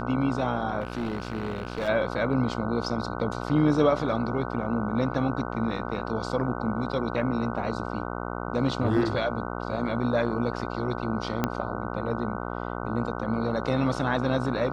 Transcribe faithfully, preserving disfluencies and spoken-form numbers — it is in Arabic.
دي ميزه في في في في ابل مش موجوده في سامسونج. طب في ميزه بقى في الاندرويد في العموم، اللي انت ممكن تن- ت- توصله بالكمبيوتر وتعمل اللي انت عايزه فيه. ده مش موجود امم في ابل، فاهم؟ ابل لا، يقول لك سكيورتي ومش هينفع وانت لازم اللي انت بتعمله ده. لكن انا مثلا عايز انزل اب